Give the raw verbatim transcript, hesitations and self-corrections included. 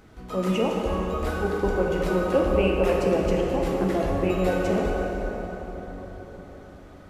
கொஞ்சம் உப்பு கொஞ்சம் போட்டு வேக வச்சு வச்சுருக்கோம். அந்த வேக வச்ச